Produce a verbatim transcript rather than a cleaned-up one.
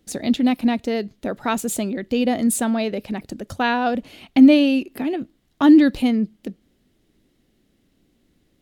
They're internet connected, they're processing your data in some way, they connect to the cloud, and they kind of underpin the